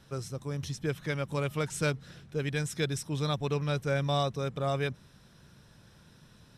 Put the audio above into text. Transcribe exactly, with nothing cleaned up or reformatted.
S takovým příspěvkem jako reflexe té vídeňské diskuze na podobné téma, to je právě